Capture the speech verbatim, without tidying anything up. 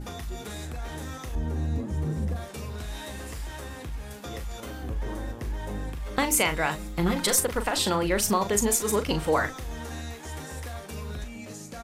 I'm Sandra, and I'm just the professional your small business was looking for.